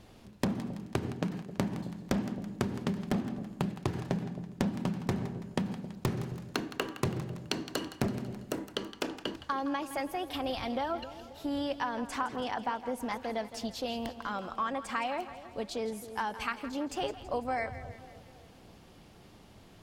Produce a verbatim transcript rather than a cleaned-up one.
Um, my sensei, Kenny Endo, he um, taught me about this method of teaching um, on a tire, which is uh, packaging tape over